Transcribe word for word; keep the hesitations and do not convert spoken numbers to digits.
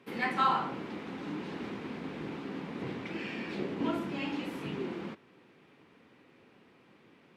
And that's all.